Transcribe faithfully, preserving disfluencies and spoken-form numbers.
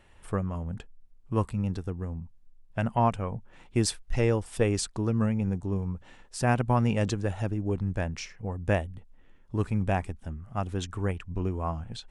for a moment, looking into the room, and Otto, his pale face glimmering in the gloom, sat upon the edge of the heavy wooden bench, or bed, looking back at them out of his great blue eyes.